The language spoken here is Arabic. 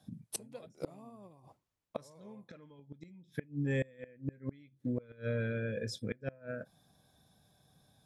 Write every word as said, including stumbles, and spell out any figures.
هم تصدق اصلا اه اصلهم اه كانوا موجودين في الن- النرويج واسمه ايه ده،